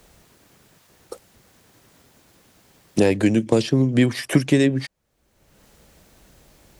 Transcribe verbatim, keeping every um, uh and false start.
Yani günlük maaşının bir buçuk Türkiye'de bir buçuk